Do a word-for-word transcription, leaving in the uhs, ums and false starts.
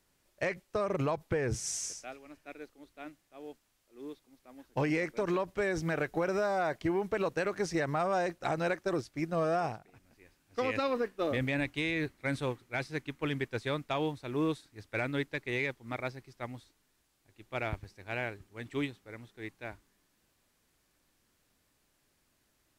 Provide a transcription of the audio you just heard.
Héctor López. ¿Qué tal? Buenas tardes, ¿cómo están? Gabo, saludos, ¿cómo estamos? Oye, Héctor López, me recuerda que hubo un pelotero que se llamaba, Héctor, ah, no era Héctor Espino, ¿verdad? Espino, así es, así ¿Cómo es. estamos, Héctor? Bien, bien, aquí, Renzo, gracias aquí por la invitación, Tavo, saludos, y esperando ahorita que llegue pues, más raza, aquí estamos, aquí para festejar al buen Chuyo, esperemos que ahorita...